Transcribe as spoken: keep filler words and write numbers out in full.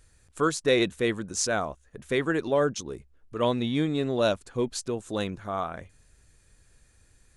First day had favored the South, had favored it largely, but on the Union left hope still flamed high.